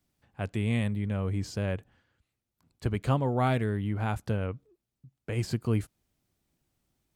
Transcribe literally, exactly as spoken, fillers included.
at the end, you know, he said, to become a writer, you have to basically